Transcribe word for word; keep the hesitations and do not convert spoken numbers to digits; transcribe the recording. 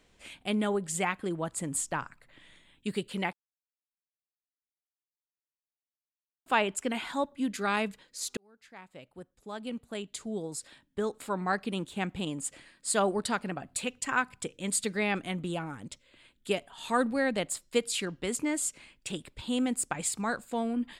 and know exactly what's in stock. You could connect. It's going to help you drive store traffic with plug-and-play tools built for marketing campaigns. So we're talking about TikTok to Instagram and beyond. Get hardware that fits your business, take payments by smartphone,